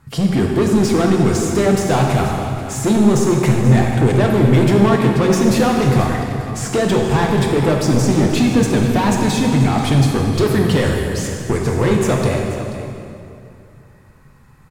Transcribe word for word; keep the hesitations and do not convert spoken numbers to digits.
Keep your business running with Stamps dot com. Seamlessly connect with every major marketplace and shopping cart. Schedule package pickups and see your cheapest and fastest shipping options from different carriers with the rates up to